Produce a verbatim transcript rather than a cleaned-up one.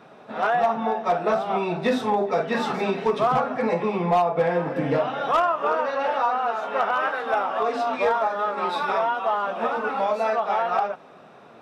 रहमों का लस्मी जिस्मों का जिस्मी कुछ फर्क नहीं माँ बहन दिया। तो इसलिए इस्लाम मौला